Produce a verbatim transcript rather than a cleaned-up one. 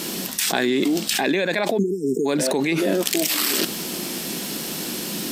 Aí, ali era aquela comida, eles coquinhos.